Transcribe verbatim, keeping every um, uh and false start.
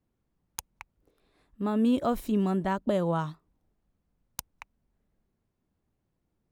Mami ofi mandakbaiwa.